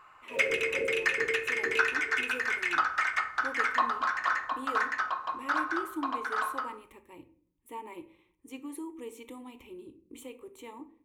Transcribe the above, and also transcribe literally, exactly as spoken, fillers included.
बियो भारतनि संबिजिर सभानि थाखाय जानाय जिगुजौ ब्रैजिद' मायथाइनि बिसायख'थियाव